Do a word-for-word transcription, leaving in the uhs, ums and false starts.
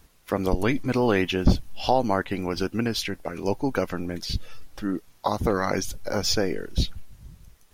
From the late Middle Ages, hallmarking was administered by local governments through authorized assayers.